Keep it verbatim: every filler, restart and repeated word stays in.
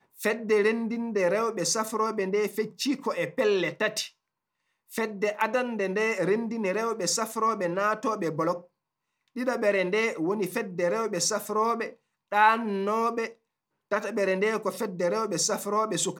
fedde rendinde rewɓe safroɓe nde fecci ko e pelle tati. Fedde adande nde rendini rewɓe safroɓe naatoɓe blok. Ɗiɗaɓere nde woni fedde rewɓe safroɓe ɗannoɓe. Tataɓere nde ko fedde rewɓe safroɓe suka